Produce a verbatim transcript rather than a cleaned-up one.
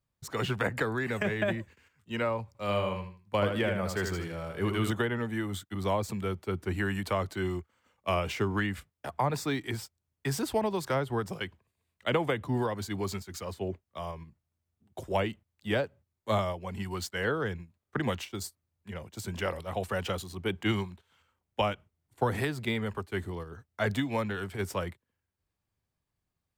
Scotiabank Arena, baby. You know, um, but, but yeah, yeah, no, seriously, uh, it, it was a great interview. It was, it was awesome to, to to hear you talk to uh, Sharif. Honestly, is is this one of those guys where it's like, I know Vancouver obviously wasn't successful um, quite yet uh, when he was there, and pretty much just, you know, just in general, that whole franchise was a bit doomed. But for his game in particular, I do wonder if it's like,